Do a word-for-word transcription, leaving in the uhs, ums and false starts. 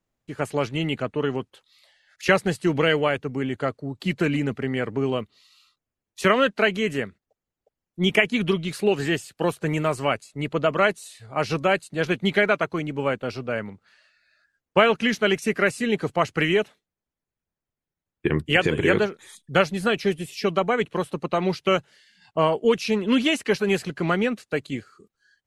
таких осложнений, которые вот, в частности, у Брая Уайта были, как у Кита Ли, например, было. Все равно это трагедия. Никаких других слов здесь просто не назвать, не подобрать, ожидать, не ожидать. Никогда такое не бывает ожидаемым. Павел Клишин, Алексей Красильников. Паш, привет. Всем, я всем привет. Я даже, даже не знаю, что здесь еще добавить, просто потому что э, очень... Ну, есть, конечно, несколько моментов таких.